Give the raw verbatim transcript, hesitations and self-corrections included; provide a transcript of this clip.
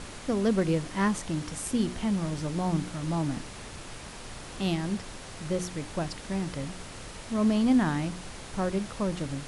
the liberty of asking to see Penrose alone for a moment, and, this request granted, Romayne and I parted cordially.